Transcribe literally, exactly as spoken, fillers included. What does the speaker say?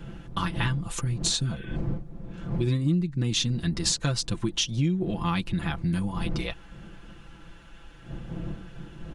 I am afraid so, with an indignation and disgust of which you or I can have no idea.